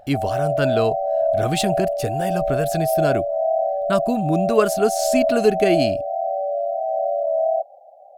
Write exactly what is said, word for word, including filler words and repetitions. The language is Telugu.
ఈ వారాంతంలో రవిశంకర్ చెన్నైలో ప్రదర్శన ఇస్తున్నారు. నాకు ముందు వరుసలో సీట్లు దొరికాయి!